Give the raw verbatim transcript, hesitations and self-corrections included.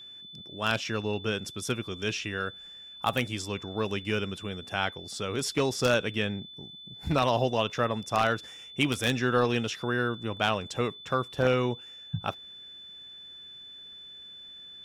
last year a little bit, and specifically this year, I think he's looked really good in between the tackles. So his skill set, again, not a whole lot of tread on the tires. He was injured early in his career, you know, battling to- turf toe. I